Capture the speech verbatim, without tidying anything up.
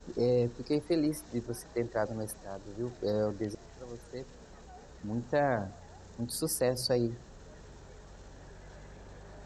É, fiquei feliz de você ter entrado no mestrado, viu? É, eu desejo para você muita, muito sucesso aí.